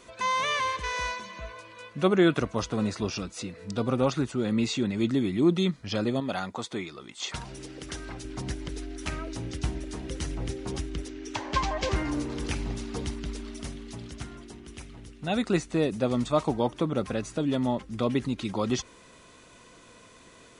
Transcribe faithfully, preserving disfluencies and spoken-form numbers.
Dobro jutro, poštovani slušalci. Dobrodošli u emisiju Nevidljivi ljudi, želi vam Ranko Stojilović. Navikli ste da vam svakog oktobra predstavljamo dobitnike godišnje